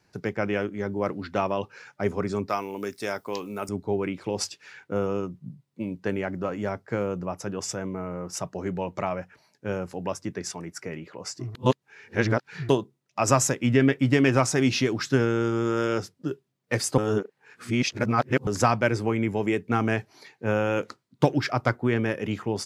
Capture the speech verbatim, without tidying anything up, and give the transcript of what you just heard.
cé pé ká Jaguar už dával aj v horizontálnom lete ako nadzvukovú rýchlosť. Ten Jak dvadsaťosem sa pohyboval práve v oblasti tej sonickej rýchlosti. A zase ideme, ideme zase vyššie už ef sto záber z vojny vo Vietname. To už atakujeme rýchlosť